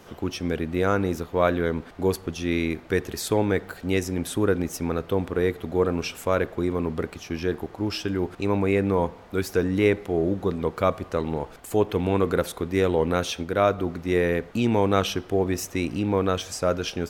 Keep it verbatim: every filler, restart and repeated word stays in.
kući Meridijani i zahvaljujem gospođi Petri Somek, njezinim suradnicima na tom projektu, Goranu Šafareku, Ivanu Brkiću i Željku Krušelju. Imamo jedno doista lijepo, ugodno, kapitalno fotomonografsko djelo o našem gradu gdje ima o našoj povijesti, ima o našoj sadašnjosti,